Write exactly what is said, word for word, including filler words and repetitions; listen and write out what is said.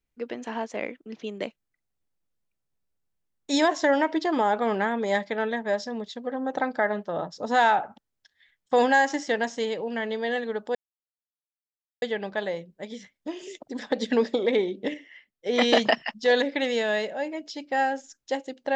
¿Qué pensás hacer el fin de? Iba a hacer una pijamada con unas amigas que no les veo hace mucho, pero me trancaron todas. O sea, fue una decisión así, unánime en el grupo. Yo nunca leí. Aquí, tipo, yo nunca leí. Y yo le escribí hoy, oigan chicas, ya estoy